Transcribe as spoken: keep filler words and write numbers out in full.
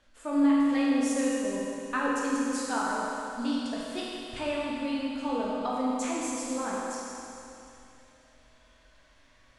From that flaming circle, out into the sky, leaped a thick, pale green column of intensest light.